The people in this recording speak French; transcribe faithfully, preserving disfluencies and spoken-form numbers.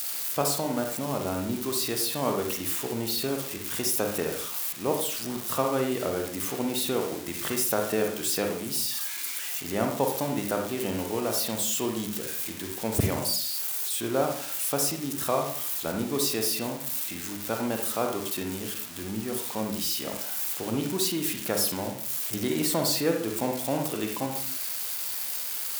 Passons maintenant à la négociation avec les fournisseurs et prestataires. Lorsque vous travaillez avec des fournisseurs ou des prestataires de services, il est important d'établir une relation solide et de confiance. Cela facilitera la négociation et vous permettra d'obtenir de meilleures conditions. Pour négocier efficacement, il est essentiel de comprendre les conditions.